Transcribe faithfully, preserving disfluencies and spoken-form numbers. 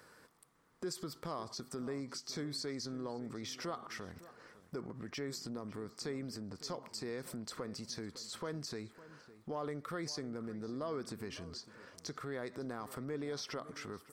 This was part of the league's two-season-long restructuring that would reduce the number of teams in the top tier from twenty-two to twenty, while increasing them in the lower divisions to create the now familiar structure of